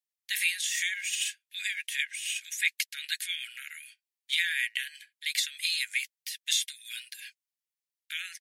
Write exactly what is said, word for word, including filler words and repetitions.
Det finns hus och uthus och fäktande kvarnar och gärden liksom evigt bestående. Allt